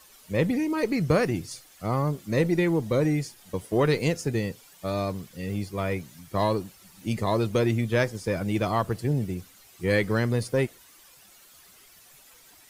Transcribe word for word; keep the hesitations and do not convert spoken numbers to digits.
Maybe they might be buddies. Um, maybe they were buddies before the incident. Um, and he's like, called, he called his buddy Hue Jackson, said, I need an opportunity. You're at Grambling State.